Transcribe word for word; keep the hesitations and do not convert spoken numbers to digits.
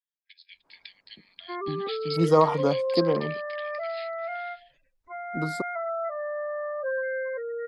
جيزة واحدة كده يعني. بالظبط.